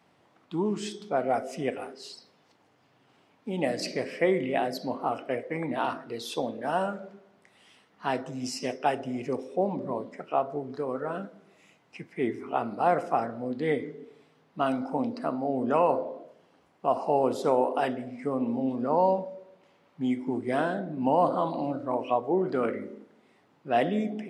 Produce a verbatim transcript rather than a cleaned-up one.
دوست و رفیق است. این است که خیلی از محققین اهل سنت حدیث قدیر خم را که قبول دارن که پیغمبر فرموده من کنت مولا و هذا علی مولا، میگویند ما هم اون را قبول داریم، ولی